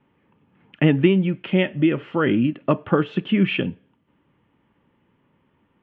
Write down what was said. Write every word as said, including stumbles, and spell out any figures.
And then you can't be afraid of persecution.